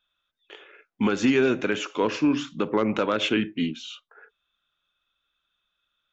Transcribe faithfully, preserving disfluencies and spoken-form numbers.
Masia de tres cossos de planta baixa i pis.